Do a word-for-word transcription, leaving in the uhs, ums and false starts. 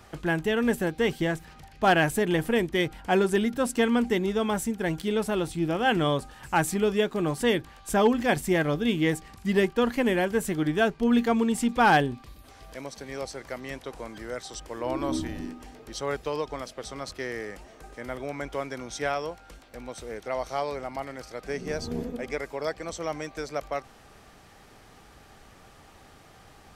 plantearon estrategias para hacerle frente a los delitos que han mantenido más intranquilos a los ciudadanos. Así lo dio a conocer Saúl García Rodríguez, director general de Seguridad Pública Municipal. Hemos tenido acercamiento con diversos colonos y, y sobre todo con las personas que, que en algún momento han denunciado. Hemos eh, trabajado de la mano en estrategias. Hay que recordar que no solamente es la parte